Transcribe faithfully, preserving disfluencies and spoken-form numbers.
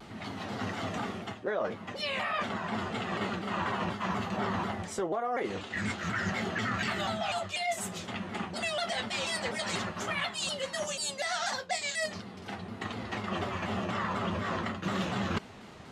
Really? Yeah! So what are you? I'm a locust! You know that band, the really crappy, annoying uh, band?